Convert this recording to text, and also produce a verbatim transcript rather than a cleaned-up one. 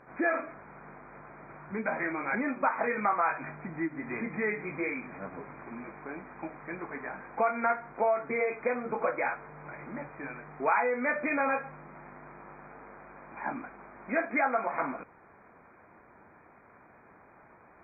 cër min baxril mamaat min baxril mamaat ci géej gi dee ci géej gi dee kenn du ko jaar kon nag koo dee kenn du ko jaar waaye metti na nag waaye metti na nag Muhammad yëpp yàlla Muhammad